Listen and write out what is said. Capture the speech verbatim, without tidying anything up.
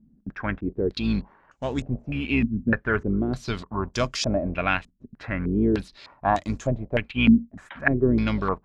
twenty thirteen, what we can see is that there's a massive reduction in the last ten years. Uh, in twenty thirteen, a staggering number of